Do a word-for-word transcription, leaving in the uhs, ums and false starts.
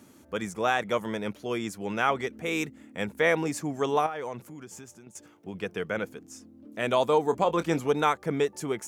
But he's glad government employees will now get paid and families who rely on food assistance will get their benefits. And although Republicans would not commit to extend